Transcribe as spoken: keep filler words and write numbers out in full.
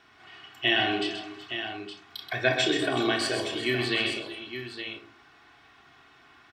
And and I've actually found myself using using